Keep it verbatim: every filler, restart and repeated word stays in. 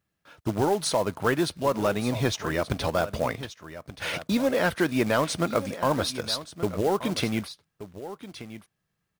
The world saw the greatest bloodletting in history up until that point. Even after the announcement of the armistice, the war continued. The war continued.